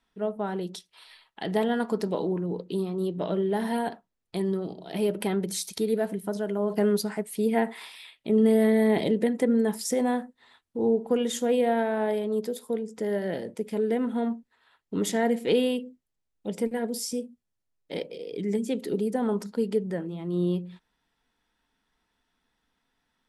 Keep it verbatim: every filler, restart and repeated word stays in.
برافو عليكي. ده اللي انا كنت بقوله، يعني بقول لها انه هي كانت بتشتكي لي بقى في الفترة اللي هو كان مصاحب فيها ان البنت من نفسنا، وكل شوية يعني تدخل ت- تكلمهم ومش عارف ايه. قلت لها بصي، اللي انتي بتقوليه ده منطقي جدا يعني.